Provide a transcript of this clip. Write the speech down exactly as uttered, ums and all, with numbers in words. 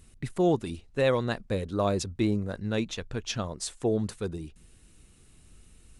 Before thee, there on that bed, lies a being that nature perchance formed for thee.